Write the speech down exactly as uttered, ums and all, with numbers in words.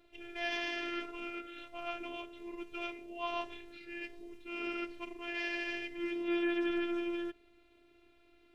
Autour de moi, j'écoute frémir.